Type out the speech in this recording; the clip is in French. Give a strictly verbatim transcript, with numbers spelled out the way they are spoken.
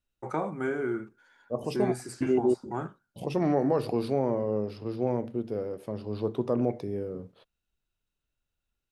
cas, mais euh, Bah, c'est franchement, c'est ce que je le- pense. Ouais. franchement, moi, moi, je rejoins, euh, je rejoins un peu, ta- enfin, je rejoins totalement tes, euh,